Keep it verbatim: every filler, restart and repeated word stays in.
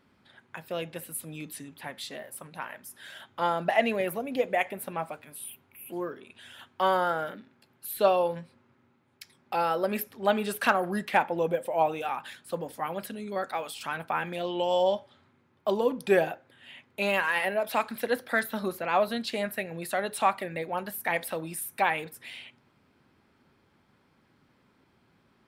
I feel like this is some YouTube type shit sometimes. Um, but anyways, let me get back into my fucking story. Um, so uh, let me let me just kind of recap a little bit for all of y'all. So before I went to New York, I was trying to find me a little a little dip. And I ended up talking to this person who said I was enchanting, and we started talking, and they wanted to Skype, so we Skyped.